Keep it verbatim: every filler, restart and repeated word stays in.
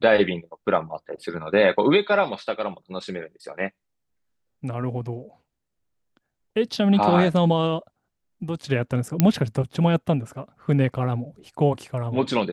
ダイビングのプランもあったりするので、こう上からも下からも楽しめるんですよね。なるほど。え、ちなみに恭平はい。さんはどっちでやったんですか？もしかしてどっちもやったんですか？船からも飛行機からも。もちろんで